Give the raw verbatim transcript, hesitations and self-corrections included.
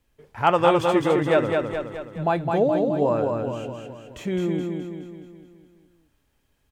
How do those, How do those two go, two together? go together? My goal, My goal was, was to